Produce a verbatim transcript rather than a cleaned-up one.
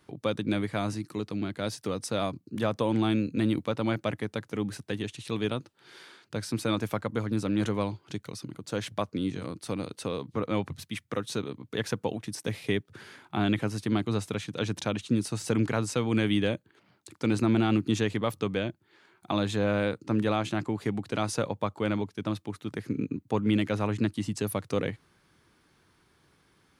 úplně teď nevychází kvůli tomu, jaká je situace a dělat to online není úplně ta moje parketa, kterou bych se teď ještě chtěl vydat. Tak jsem se na ty fuck upy hodně zaměřoval. Říkal jsem, jako, co je špatný, že jo? Co, co, nebo spíš proč se, jak se poučit z těch chyb a nenechat se s tím jako zastrašit a že třeba když ti něco sedmkrát za sebou nevyjde, tak to neznamená nutně, že je chyba v tobě, ale že tam děláš nějakou chybu, která se opakuje, nebo ty tam spoustu těch podmínek a záleží na tisíce faktorech.